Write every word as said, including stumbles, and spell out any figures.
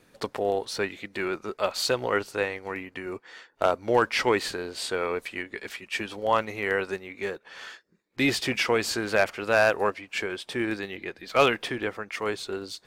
multiple, so you can do a, a similar thing where you do uh, more choices. So if you if you choose one here, then you get these two choices after that, or if you chose two, then you get these other two different choices.